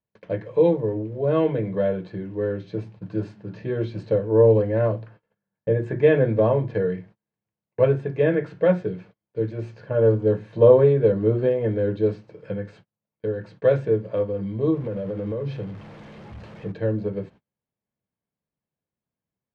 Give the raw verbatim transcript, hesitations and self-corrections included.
like overwhelming gratitude, where it's just just the tears just start rolling out, and it's again involuntary, but it's again expressive. They're just kind of they're flowy, they're moving, and they're just an ex they're expressive of a movement of an emotion in terms of a